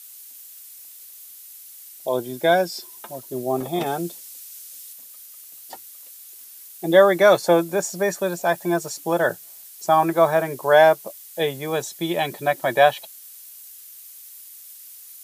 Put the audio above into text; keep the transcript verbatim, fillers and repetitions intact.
Apologies guys, working one hand. And there we go. So this is basically just acting as a splitter. So I'm going to go ahead and grab a U S B and connect my dash cam.